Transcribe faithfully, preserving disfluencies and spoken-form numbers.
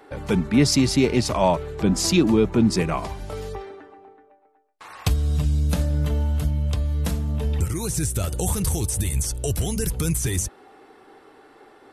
punt b c c s a punt co punt z a. Rosestad Oggendgodsdiens op honderd punt ses